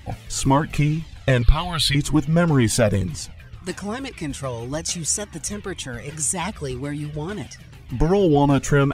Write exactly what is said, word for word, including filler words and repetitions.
Smart Key, and power seats with memory settings. The climate control lets you set the temperature exactly where you want it. Burl walnut trim